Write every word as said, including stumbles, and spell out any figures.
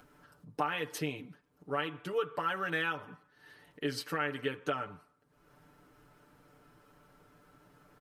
Buy a team, right? Do what Byron Allen is trying to get done.